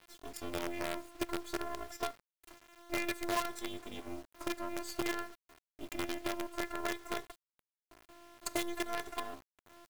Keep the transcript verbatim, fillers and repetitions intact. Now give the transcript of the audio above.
So now we have the cursor on step. And if you wanted to, you can even click on this here. You can even double click or right click. Then you can hide the file.